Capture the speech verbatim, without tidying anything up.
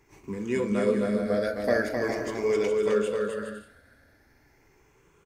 I mean, you'll know, know by that first person, that first person.